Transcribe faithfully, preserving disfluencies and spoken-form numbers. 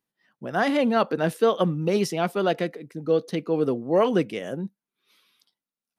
When I hang up and I feel amazing, I feel like I c can go take over the world again